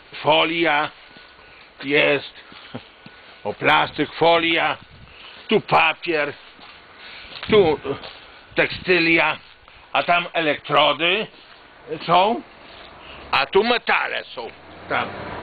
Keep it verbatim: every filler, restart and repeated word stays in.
folia jest, o plastyk, folia, tu papier, tu tekstylia, a tam elektrody są, a tu metale są, tam.